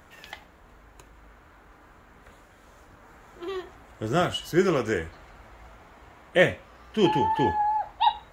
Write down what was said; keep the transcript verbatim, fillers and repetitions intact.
Znaš, svidjela gdje je? E, tu, tu, tu.